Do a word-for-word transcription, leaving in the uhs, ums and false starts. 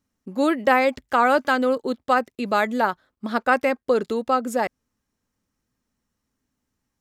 Good diet काळो तांदूळ उत्पाद इबाडला, म्हाका तें परतुवपाक जाय.